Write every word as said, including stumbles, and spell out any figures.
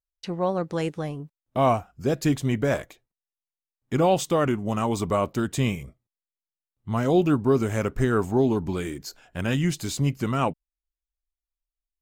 to rollerblading. Ah, that takes me back. It all started when I was about thirteen. My older brother had a pair of rollerblades, and I used to sneak them out